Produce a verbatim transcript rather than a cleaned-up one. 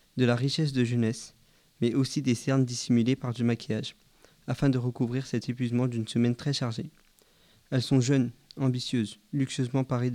de la richesse de jeunesse, mais aussi des cernes dissimulées par du maquillage, afin de recouvrir cet épuisement d'une semaine très chargée. Elles sont jeunes, ambitieuses, luxueusement parées